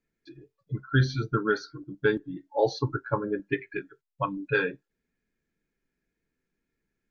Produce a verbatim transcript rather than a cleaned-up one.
It increases the risk of the baby also becoming addicted one day.